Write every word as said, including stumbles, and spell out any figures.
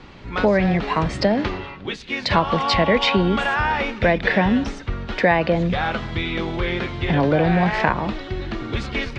Pour in your pasta, top with cheddar cheese, breadcrumbs, dragon, and a little more fowl.